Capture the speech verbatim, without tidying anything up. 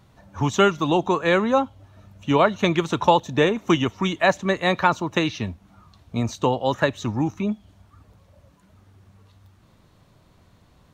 who serves the local area. If you are, you can give us a call today for your free estimate and consultation. We install all types of roofing,